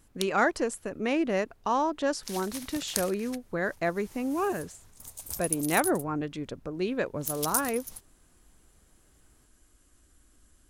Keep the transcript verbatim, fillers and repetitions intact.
The artist that made it all just wanted to show you where everything was, but he never wanted you to believe it was alive.